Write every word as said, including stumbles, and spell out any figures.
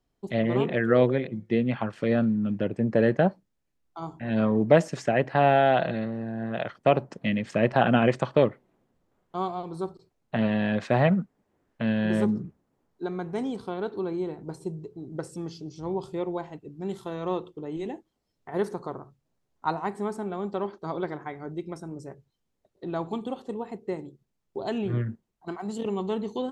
يعني مخدرات. الراجل اداني حرفيا نضارتين تلاتة. اه. آه، وبس في ساعتها آه، اخترت، يعني في ساعتها انا عرفت اختار. اه اه بالظبط. آه، فاهم. آه، بالظبط. لما اداني خيارات قليله، بس الد... بس مش مش هو خيار واحد، اداني خيارات قليله، عرفت اقرر. على عكس مثلا لو انت رحت، هقول لك على حاجه، هديك مثلا مثال. لو كنت رحت لواحد تاني وقال لي مم. انا ما عنديش غير النضاره دي، خدها،